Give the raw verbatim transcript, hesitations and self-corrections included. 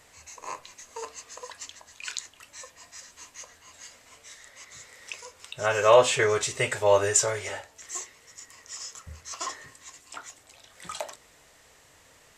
Not at all sure what you think of all this, are you?